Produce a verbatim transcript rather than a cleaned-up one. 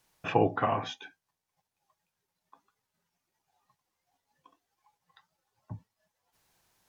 forecast.